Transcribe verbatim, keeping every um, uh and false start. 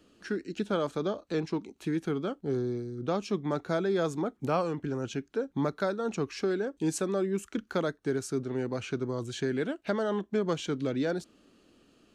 Şu iki tarafta da en çok Twitter'da e, daha çok makale yazmak daha ön plana çıktı. Makaleden çok şöyle insanlar yüz kırk karaktere sığdırmaya başladı bazı şeyleri. Hemen anlatmaya başladılar. Yani